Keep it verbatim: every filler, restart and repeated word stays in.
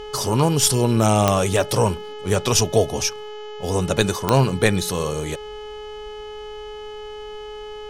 χρονών στον α, γιατρόν, ο γιατρός ο Κόκος. ογδόντα πέντε χρονών μπαίνει στο